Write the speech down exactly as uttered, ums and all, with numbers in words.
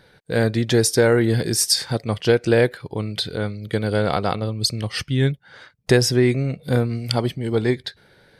Äh, D J Starry ist, hat noch Jetlag und ähm, generell alle anderen müssen noch spielen. Deswegen ähm, habe ich mir überlegt,